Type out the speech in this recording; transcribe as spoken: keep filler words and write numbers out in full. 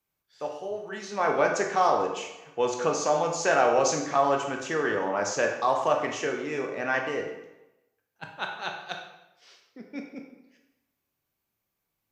The whole reason I went to college was because someone said I wasn't college material, and I said, I'll fucking show you, and I did.